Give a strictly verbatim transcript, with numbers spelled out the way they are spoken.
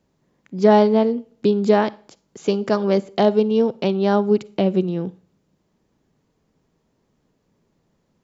Jalan Binjai Sengkang West Avenue and Yarwood Avenue